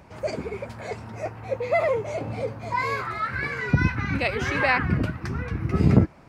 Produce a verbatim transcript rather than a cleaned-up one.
You got your shoe back.